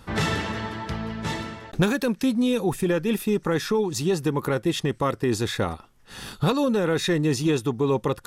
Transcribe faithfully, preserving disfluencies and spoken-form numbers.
На гэтым тыдні ў Філадэльфіі прайшоў з'езд дэмакратычнай партыі ЗША. Галоўнае рашэнне з'езду было прадказаць